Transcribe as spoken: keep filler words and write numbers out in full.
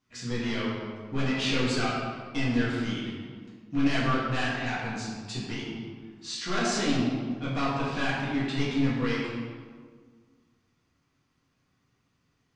video when it shows up in their feed, whenever that happens to be. Stressing about the fact that you're taking a break